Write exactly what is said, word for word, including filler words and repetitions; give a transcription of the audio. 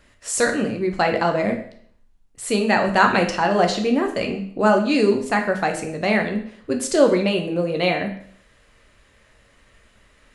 Certainly, replied Albert, seeing that without my title I should be nothing, while you, sacrificing the Baron, would still remain the millionaire.